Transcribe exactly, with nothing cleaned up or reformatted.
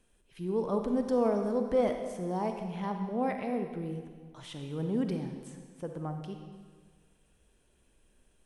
If you will open the door a little bit so that I can have more air to breathe, I'll show you a new dance, said the monkey.